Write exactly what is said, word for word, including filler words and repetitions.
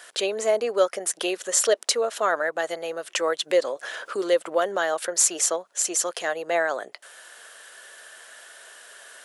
James Andy Wilkins gave the slip to a farmer by the name of George Biddle, who lived one mile from Cecil, Cecil County, Maryland.